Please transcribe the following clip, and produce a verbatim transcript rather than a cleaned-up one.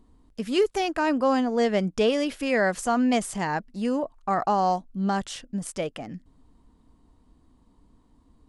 If you think I'm going to live in daily fear of some mishap, you are all much mistaken.